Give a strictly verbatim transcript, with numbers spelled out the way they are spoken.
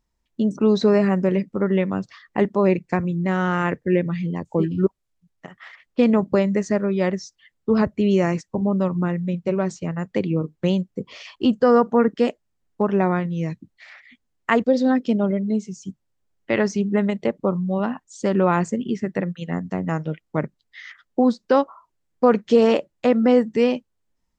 incluso dejándoles problemas al poder caminar, problemas en la Sí, columna, que no pueden desarrollar s- sus actividades como normalmente lo hacían anteriormente. Y todo porque por la vanidad. Hay personas que no lo necesitan, pero simplemente por moda se lo hacen y se terminan dañando el cuerpo. Justo porque en vez de